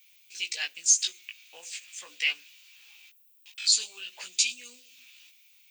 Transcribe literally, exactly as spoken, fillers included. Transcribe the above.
it are being stripped off from them. So we'll continue